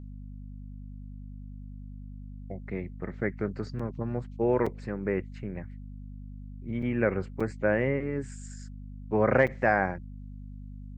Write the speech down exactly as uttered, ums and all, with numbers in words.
Ok, perfecto. Entonces nos vamos por opción B, China. Y la respuesta es correcta.